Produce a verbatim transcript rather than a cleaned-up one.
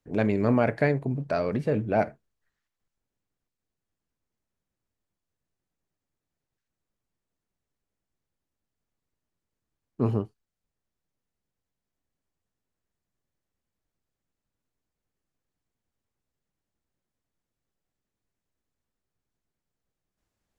La misma marca en computador y celular. Ujú.